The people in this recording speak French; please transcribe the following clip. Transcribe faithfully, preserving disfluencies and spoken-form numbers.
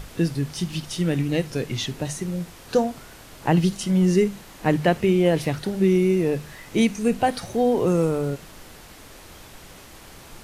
espèce de petite victime à lunettes, et je passais mon temps à le victimiser, à le taper, à le faire tomber, euh, et il pouvait pas trop... Euh,